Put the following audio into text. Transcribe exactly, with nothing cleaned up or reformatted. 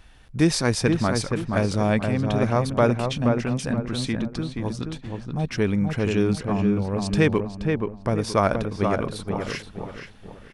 This I said to myself as I came into the house by the kitchen entrance and proceeded to deposit my trailing treasures on Nora's table by the side of a yellow squash.